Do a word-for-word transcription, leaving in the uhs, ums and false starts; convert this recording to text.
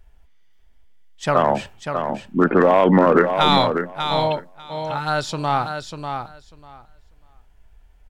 sjálfur, sjálfur. Já, miklu almaður, almaður. Já, já, það er svona, það er svona,